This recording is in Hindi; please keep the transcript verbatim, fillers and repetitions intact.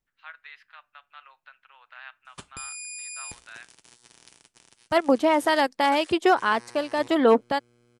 हर देश का अपना अपना लोकतंत्र होता है, अपना अपना नेता होता है। पर मुझे ऐसा लगता है कि जो आजकल का जो लोकतंत्र